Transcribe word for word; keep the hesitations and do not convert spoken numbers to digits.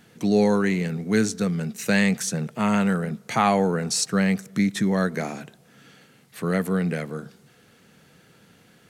Glory and wisdom and thanks and honor and power and strength be to our God forever and ever.